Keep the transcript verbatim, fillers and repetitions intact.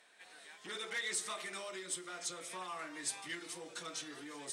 You're the biggest fucking audience we've had so far in this beautiful country of yours.